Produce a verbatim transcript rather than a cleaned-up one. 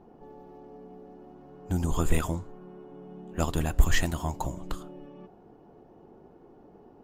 Nous nous reverrons lors de la prochaine rencontre.